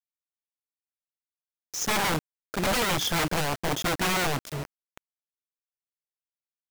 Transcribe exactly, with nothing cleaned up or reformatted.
салют когда вышел игра на чемпионате?